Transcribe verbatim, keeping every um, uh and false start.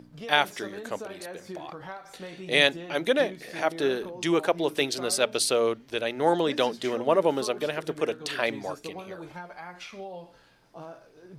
after your company's been bought. And I'm going to have to do a couple of things in this episode that I normally don't do, and one of them is I'm going to have to put a time mark in here.